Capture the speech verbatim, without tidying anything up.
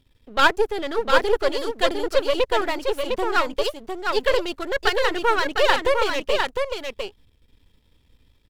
బాధ్యతలను వదులుకొని ఇక్కడి నుంచి వెళ్ళిపోవడానికి సిద్ధంగా ఉంటే ఇక్కడ మీకున్న పని అనుభవానికి అర్థం లేనట్టే అర్థం లేనట్టే